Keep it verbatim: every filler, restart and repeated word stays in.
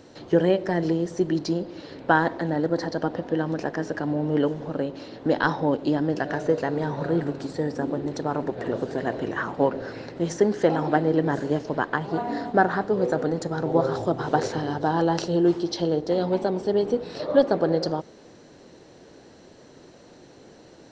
Eureka le C B D ba na le bothata ba phepelo ya motlakase ka moo e leng hore meaho ya motlakase e tlameha hore e lokiswe tsa bonnete ba re bophelo bo tswela pele haholo e seng fela hobane le mariha for baahi mara hape ho etsa bonnete ba re bo rakgwebo ba hlaha ba lahlehelwe ke tjhelete ya ho etsa mosebetsi le etsa bonnete ba